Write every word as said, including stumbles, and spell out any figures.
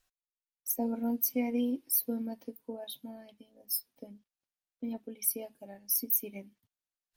Zaborrontziari su emateko asmoa ere bazuten, baina poliziak galarazi ziren.